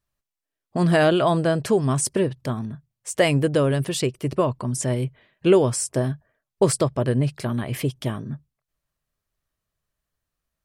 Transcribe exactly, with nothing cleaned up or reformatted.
Hon höll om den tomma sprutan, stängde dörren försiktigt bakom sig, låste och stoppade nycklarna i fickan.